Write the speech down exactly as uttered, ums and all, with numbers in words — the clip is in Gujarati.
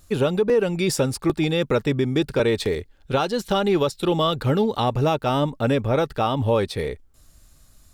રંગબેરંગી સંસ્કૃતિને પ્રતિબિંબિત કરે છે, રાજસ્થાની વસ્ત્રોમાં ઘણું આભલાકામ અને ભરતકામ હોય છે.